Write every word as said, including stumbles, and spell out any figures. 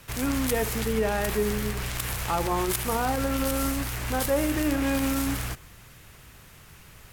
Do yes indeed I do. I want my Lulu, my baby Lulu.